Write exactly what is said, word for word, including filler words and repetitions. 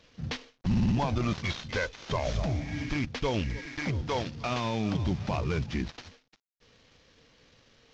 Módulos Step Som, Triton, Triton Alto-Falantes.